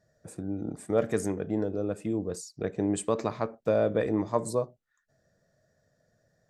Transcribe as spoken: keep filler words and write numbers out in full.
في ال- في مركز المدينة اللي أنا فيه وبس، لكن مش بطلع حتى باقي المحافظة.